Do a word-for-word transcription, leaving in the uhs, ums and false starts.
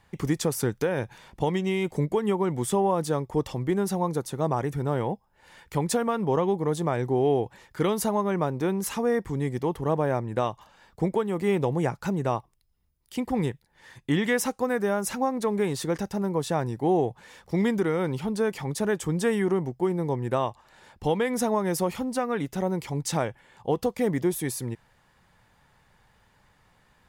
부딪혔을 때 범인이 공권력을 무서워하지 않고 덤비는 상황 자체가 말이 되나요? 경찰만 뭐라고 그러지 말고 그런 상황을 만든 사회 분위기도 돌아봐야 합니다. 공권력이 너무 약합니다. 킹콩님, 일개 사건에 대한 상황 전개 인식을 탓하는 것이 아니고 국민들은 현재 경찰의 존재 이유를 묻고 있는 겁니다. 범행 상황에서 현장을 이탈하는 경찰, 어떻게 믿을 수 있습니까?